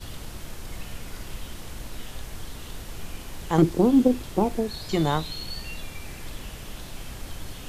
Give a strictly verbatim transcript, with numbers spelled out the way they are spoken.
Антон Папа, стена.